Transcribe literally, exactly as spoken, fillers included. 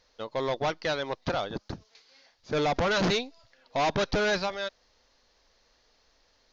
¿no? Con lo cual queda demostrado, ya está. Se la pone así, os ha puesto en el examen